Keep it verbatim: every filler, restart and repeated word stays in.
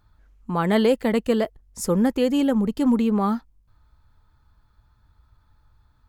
மணலே கிடைக்கல, சொன்ன தேதியில முடிக்க முடியுமா?